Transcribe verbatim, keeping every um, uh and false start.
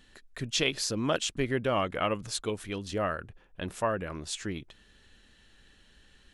could chase a much bigger dog out of the Schofields' yard and far down the street.